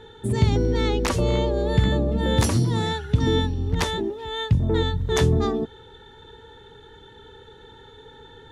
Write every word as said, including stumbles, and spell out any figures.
Say thank you.